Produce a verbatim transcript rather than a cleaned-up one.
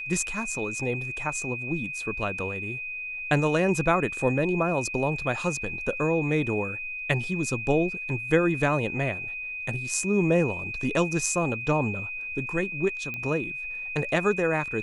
"This castle is named the Castle of Weeds," replied the lady, "and the lands about it for many miles belong to my husband, the Earl Mador, and he was a bold and very valiant man, and he slew Maelond, the eldest son of Domna, the great witch of Glaive, and ever thereafter